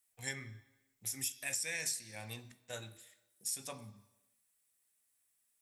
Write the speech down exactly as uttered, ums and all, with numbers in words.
مهم بس مش اساسي، يعني انت ال- السيت اب